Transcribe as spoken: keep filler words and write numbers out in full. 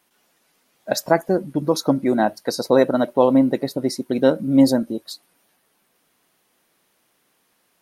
Es tracta d'un dels campionats que se celebren actualment d'aquesta disciplina més antics.